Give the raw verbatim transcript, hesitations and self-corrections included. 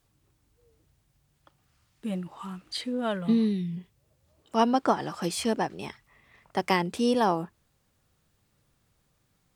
เป็นความเชื่อเหรอ? อืม ว่าเมื่อก่อนเราเคยเชื่อแบบเนี้ย แต่การที่เรา